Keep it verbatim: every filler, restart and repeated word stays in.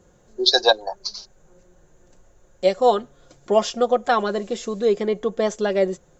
বিশের জন্য। এখন প্রশ্নকর্তা আমাদেরকে শুধু এখানে একটু প্যাচ লাগাই দিচ্ছে,